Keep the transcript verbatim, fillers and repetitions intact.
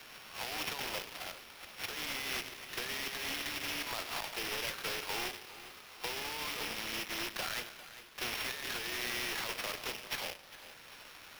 好中文啊，所以佢對於文學嘅嘢咧，佢好好容易了解，並且佢口才都唔錯。